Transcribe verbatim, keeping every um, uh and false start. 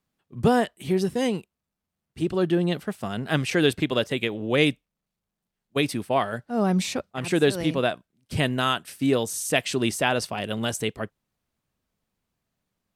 But here's the thing. People are doing it for fun. I'm sure there's people that take it way, way too far. Oh, I'm sure. I'm Absolutely. sure there's people that cannot feel sexually satisfied unless they part.